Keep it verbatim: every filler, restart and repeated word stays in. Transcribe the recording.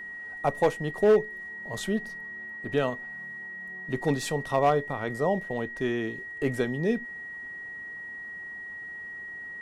Approche micro, ensuite, eh bien, les conditions de travail, par exemple, ont été examinées.